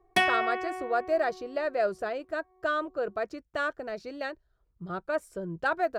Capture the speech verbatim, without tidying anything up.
कामाचे सुवातेर आशिल्ल्या वेवसायिकांक काम करपाची तांक नाशिल्ल्यान म्हाका संताप येता.